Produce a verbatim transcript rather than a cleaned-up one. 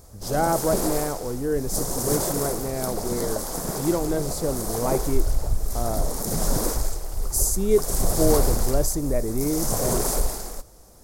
job right now, or you're in a situation right now where you don't necessarily like it, uh, see it for the blessing that it is, and it's